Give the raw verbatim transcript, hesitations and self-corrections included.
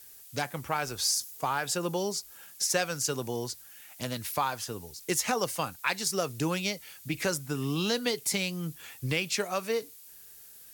that comprise of five syllables, seven syllables, and then five syllables. It's hella fun. I just love doing it because the limiting nature of it